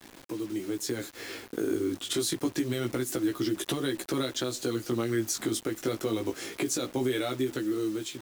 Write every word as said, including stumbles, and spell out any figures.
podobných veciach. Čo si pod tým vieme predstaviť, akože ktoré, ktorá časť elektromagnetického spektra to, lebo keď sa povie rádio, tak väčšinou